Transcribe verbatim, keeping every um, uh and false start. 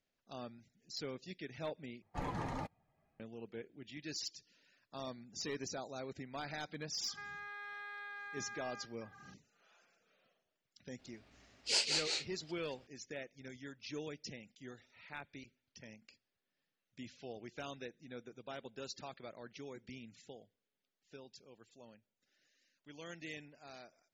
Um, so if you could help me a little bit, would you just um, say this out loud with me? My happiness is God's will. Thank you. You know, His will is that, you know, your joy tank, your happy tank be full. We found that, you know, the, the Bible does talk about our joy being full, filled to overflowing. We learned in uh,